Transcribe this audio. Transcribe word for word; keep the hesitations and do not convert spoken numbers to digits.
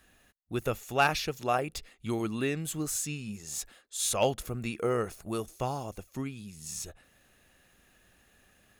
With a flash of light your limbs will seize, salt from the earth will thaw the freeze.